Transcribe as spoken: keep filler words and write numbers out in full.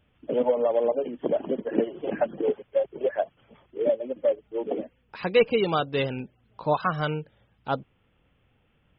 iyagoo laba laba iyo saddex saddex xadkooda baadiyaha ayaa laga baadigoobaya. Xaggee ka yimaadeen kooxahan aad